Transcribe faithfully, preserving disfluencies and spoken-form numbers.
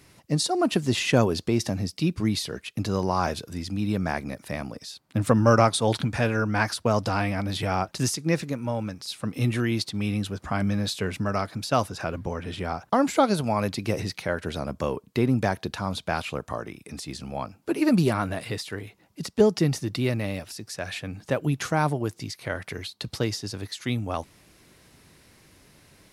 And so much of this show is based on his deep research into the lives of these media magnate families. And from Murdoch's old competitor Maxwell dying on his yacht, to the significant moments from injuries to meetings with prime ministers Murdoch himself has had aboard his yacht, Armstrong has wanted to get his characters on a boat, dating back to Tom's bachelor party in season one. But even beyond that history, it's built into the D N A of Succession that we travel with these characters to places of extreme wealth.